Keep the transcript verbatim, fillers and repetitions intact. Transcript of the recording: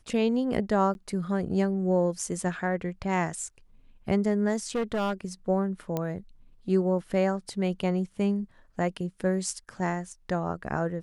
Training a dog to hunt young wolves is a harder task, and unless your dog is born for it, you will fail to make anything like a first-class dog out of